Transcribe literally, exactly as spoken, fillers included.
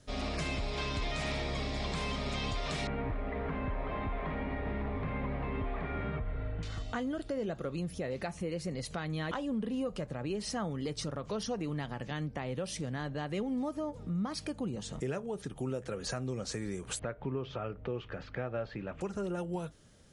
Al norte de la provincia de Cáceres, en España, hay un río que atraviesa un lecho rocoso de una garganta erosionada de un modo más que curioso. El agua circula atravesando una serie de obstáculos, saltos, cascadas, y la fuerza del agua